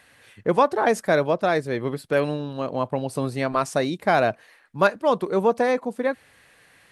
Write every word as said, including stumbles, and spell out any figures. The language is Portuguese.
Eu vou atrás, cara, eu vou atrás, velho. Vou ver se eu pego uma, uma promoçãozinha massa aí, cara. Mas pronto, eu vou até conferir